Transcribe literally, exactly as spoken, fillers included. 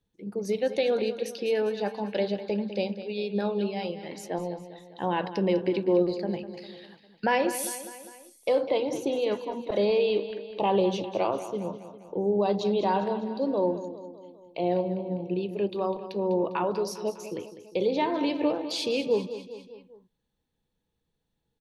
Inclusive eu tenho livros que eu já comprei já tem um tempo e não li ainda. Isso é um, é um hábito meio perigoso também. Mas eu tenho sim, eu comprei para ler de próximo o Admirável Mundo Novo. É um livro do autor Aldous Huxley. Ele já é um livro antigo.